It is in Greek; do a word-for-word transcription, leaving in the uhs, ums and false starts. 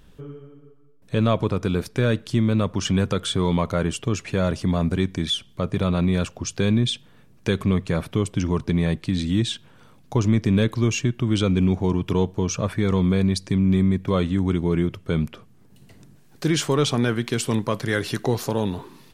Ένα από τα τελευταία κείμενα που συνέταξε ο μακαριστός πια αρχιμανδρίτης πατήρ Ανανίας Κουστένης, τέκνο και αυτός της Γορτινιακής γης, κοσμεί την έκδοση του Βυζαντινού χορού Τρόπος, αφιερωμένη στη μνήμη του Αγίου Γρηγορίου του Πέμπτου. Τρεις φορές ανέβηκε στον πατριαρχικό θρόνο.